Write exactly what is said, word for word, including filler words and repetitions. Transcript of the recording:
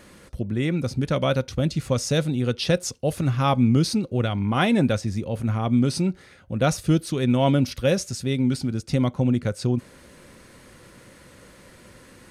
Problem, dass Mitarbeiter vierundzwanzig sieben ihre Chats offen haben müssen oder meinen, dass sie sie offen haben müssen. Und das führt zu enormem Stress. Deswegen müssen wir das Thema Kommunikation